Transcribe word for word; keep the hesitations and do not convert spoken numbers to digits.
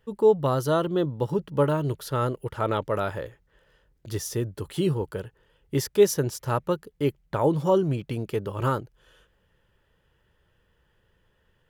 को बाजार में बहुत बड़ा नुकसान उठाना पड़ा है, जिससे दुखी होकर इसके संस्थापक एक टाउनहॉल मीटिंग के दौरान